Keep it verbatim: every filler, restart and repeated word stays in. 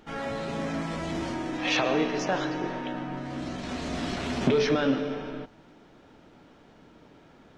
شرایط سخت بود. دشمن